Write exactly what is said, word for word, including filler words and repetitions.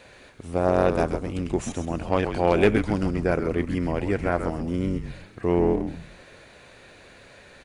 و در واقع این گفتمان‌های غالب کنونی درباره بیماری روانی رو